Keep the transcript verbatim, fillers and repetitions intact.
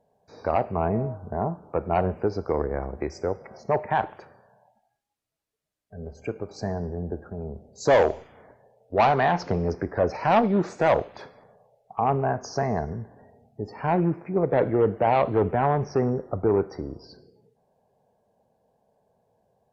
God mind, yeah, but not in physical reality. Still, snow-capped. And the strip of sand in between. So, why I'm asking is because how you felt on that sand is how you feel about your, about your balancing abilities.